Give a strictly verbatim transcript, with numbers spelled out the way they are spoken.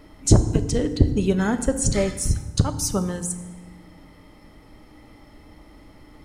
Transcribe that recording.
pitted the United States top swimmers